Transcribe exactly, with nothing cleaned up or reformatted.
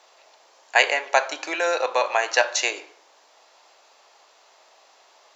I am particular about my Japchae